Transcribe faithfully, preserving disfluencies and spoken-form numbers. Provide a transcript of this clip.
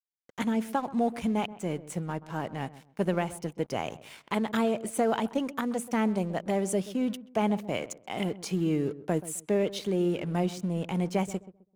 and I felt more connected to my partner for the rest of the day. And I, so I think understanding that there is a huge benefit uh, to you, both spiritually, emotionally, energetically,